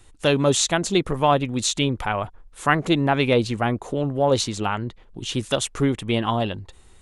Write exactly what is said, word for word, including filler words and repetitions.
Though most scantily provided with steam power, Franklin navigated round Cornwallis's Land, which he thus proved to be an island.